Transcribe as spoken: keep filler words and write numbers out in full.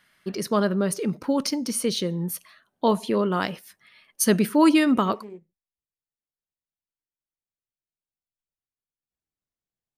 It is one of the most important decisions of your life. So before you embark, Mhm.